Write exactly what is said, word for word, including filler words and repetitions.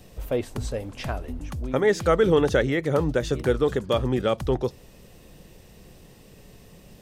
हमें इस काबिल होना चाहिए कि हम दहशतगर्दों के बाहमी राब्तों को